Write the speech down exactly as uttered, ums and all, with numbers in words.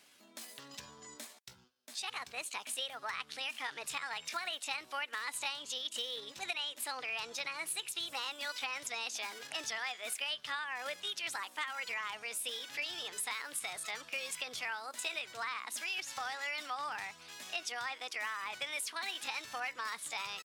Check out this Tuxedo Black Clear Coat Metallic twenty ten Ford Mustang G T with an eight-cylinder engine and a six-speed manual transmission. Enjoy this great car with features like power driver's seat, premium sound system, cruise control, tinted glass, rear spoiler, and more. Enjoy the drive in this twenty ten Ford Mustang.